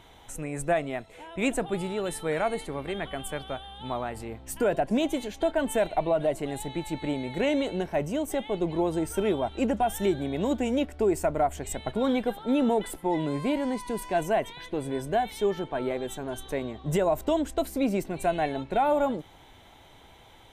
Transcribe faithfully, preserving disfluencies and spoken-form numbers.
издания. Певица поделилась своей радостью во время концерта в Малайзии. Стоит отметить, что концерт обладательницы пяти премий Грэмми находился под угрозой срыва, и до последней минуты никто из собравшихся поклонников не мог с полной уверенностью сказать, что звезда все же появится на сцене. Дело в том, что в связи с национальным трауром